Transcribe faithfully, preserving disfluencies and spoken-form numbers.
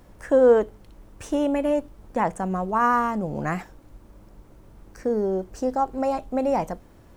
คือพี่ไม่ได้อยากจะมาว่าหนูนะคือพี่ก็ไม่ไม่ได้อยากจะ